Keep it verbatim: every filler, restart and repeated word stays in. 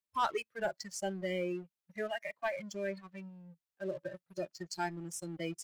partly productive Sunday. I feel like I quite enjoy having a little bit of productive time on a Sunday